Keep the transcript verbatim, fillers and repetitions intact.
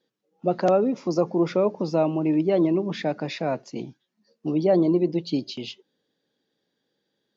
bakaba bifuza kurushaho kuzamura ibijyanye n'ubushakashatsi mu bijyanye n'ibidukikije